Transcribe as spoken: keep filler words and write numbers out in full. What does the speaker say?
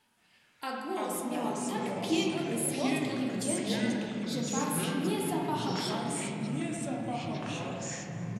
A głos miała tak piękny, słodki i wdzięczny, że pas nie zawahał się.